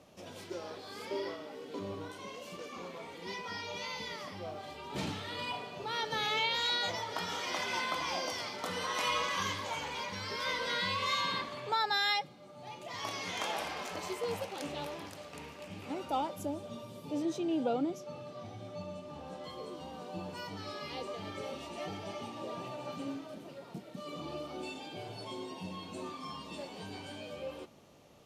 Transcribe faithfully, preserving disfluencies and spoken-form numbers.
I thought so. Doesn't she need bonus?